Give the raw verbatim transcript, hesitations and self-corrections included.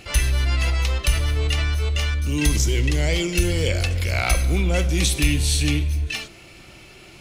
Ήρθε μια ηλέα κάπου να τη στήσει,